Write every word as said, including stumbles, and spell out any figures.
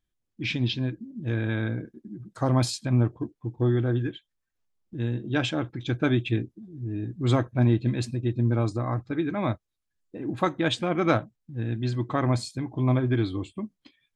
işin içine e, karma sistemler ko- koyulabilir. E, yaş arttıkça tabii ki e, uzaktan eğitim, esnek eğitim biraz daha artabilir ama e, ufak yaşlarda da e, biz bu karma sistemi kullanabiliriz dostum.